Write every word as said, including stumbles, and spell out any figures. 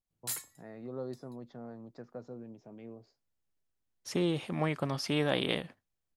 Eh, yo lo he visto mucho en muchas casas de mis amigos. Sí, es muy conocida y eh,